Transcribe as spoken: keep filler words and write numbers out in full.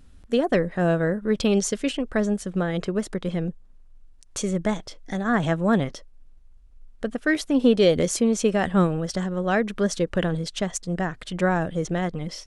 The other, however, retained sufficient presence of mind to whisper to him, "'Tis a bet, and I have won it." But the first thing he did as soon as he got home was to have a large blister put on his chest and back to draw out his madness.